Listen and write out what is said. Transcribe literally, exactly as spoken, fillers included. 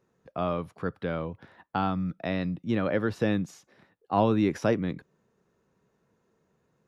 of crypto. Um, and, you know, ever since all of the excitement